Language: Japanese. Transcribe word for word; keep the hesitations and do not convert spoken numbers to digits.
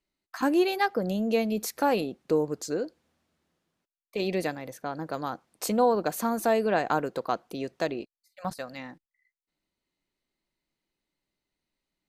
限りなく人間に近い動物っているじゃないですか。なんかまあ知能がさんさいぐらいあるとかって言ったりしますよね。